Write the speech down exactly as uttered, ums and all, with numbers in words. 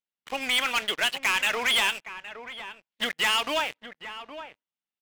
พรุ่งนี้มันวันหยุดราชการนะรู้หรือยังหยุดยาวด้วยหยุดยาวด้วย